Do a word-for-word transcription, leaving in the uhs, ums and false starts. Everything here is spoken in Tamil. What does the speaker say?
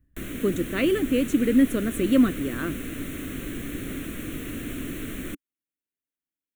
கொஞ்சம் தைலம் தேய்ச்சி விடுன்னு சொன்னா செய்ய மாட்டியா?